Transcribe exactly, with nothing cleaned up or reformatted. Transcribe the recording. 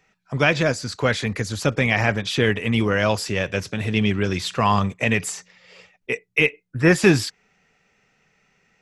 I'm glad you asked this question because there's something I haven't shared anywhere else yet that's been hitting me really strong. And it's, it, it this is